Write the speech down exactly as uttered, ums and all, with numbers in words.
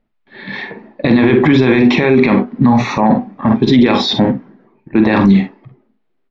Elle n'avait plus avec elle qu'un enfant, un petit garçon, le dernier.